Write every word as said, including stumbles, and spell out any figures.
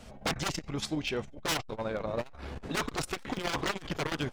десять плюс случаев у каждого, наверное, да? Идет кто-то с у него огромные какие-то вроде